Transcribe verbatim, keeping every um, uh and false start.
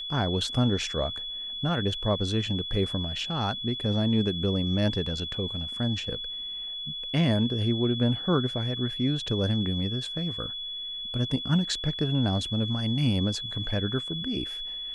I was thunderstruck, not at his proposition to pay for my shot, because I knew that Billy meant it as a token of friendship, and he would have been hurt if I had refused to let him do me this favor, but at the unexpected announcement of my name as a competitor for beef.